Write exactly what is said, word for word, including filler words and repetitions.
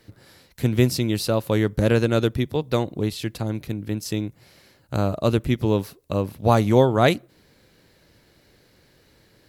convincing yourself why you're better than other people. Don't waste your time convincing uh, other people of, of why you're right.